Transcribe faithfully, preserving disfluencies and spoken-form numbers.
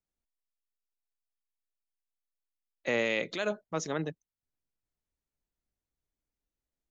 Eh, claro, básicamente.